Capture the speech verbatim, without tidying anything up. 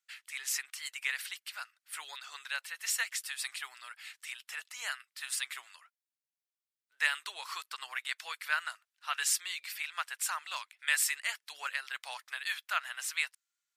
till sin tidigare flickvän från hundratrettiosex tusen kronor till trettioen tusen kronor. Den då sjuttonårige pojkvännen hade smygfilmat ett samlag med sin ett år äldre partner utan hennes vet.